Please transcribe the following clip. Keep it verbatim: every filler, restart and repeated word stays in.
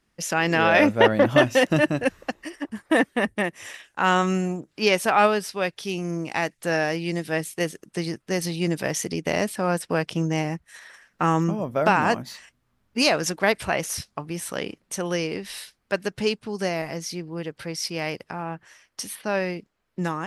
Yes, I Yeah, know. very nice. Um, yeah, so I was working at the university. There's the, there's a university there, so I was working there. Um, Oh, very but nice. yeah, it was a great place, obviously, to live. But the people there, as you would appreciate, are just so nice.